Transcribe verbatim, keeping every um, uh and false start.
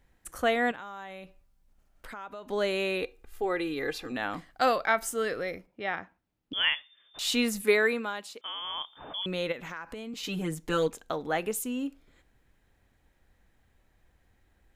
Claire and I probably forty years from now. Oh, absolutely. Yeah. She's very much made it happen. She has built a legacy.